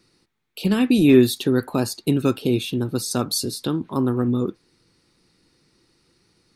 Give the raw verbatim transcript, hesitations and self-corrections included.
Can I be used to request invocation of a subsystem on the remote?